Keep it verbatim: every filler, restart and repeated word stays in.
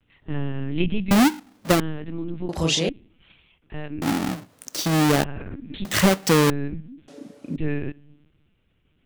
euh, les débuts d'un, de mon nouveau projet euh, qui, euh, qui traite euh, de